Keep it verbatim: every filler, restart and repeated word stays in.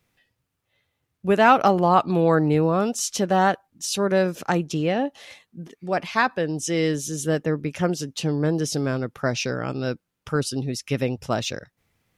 Without a lot more nuance to that sort of idea, what happens is, is that there becomes a tremendous amount of pressure on the person who's giving pleasure.